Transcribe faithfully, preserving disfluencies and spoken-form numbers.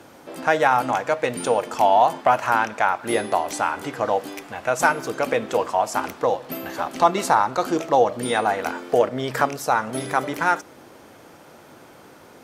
ถ้ายาวหน่อยก็เป็นโจทย์ขอประธานกราบเรียนต่อศาลที่เคารพนะถ้าสั้นสุดก็เป็นโจทย์ขอศาลโปรดนะครับท่อนที่สามก็คือโปรดมีอะไรล่ะโปรดมีคำสั่งมีคำพิพากษา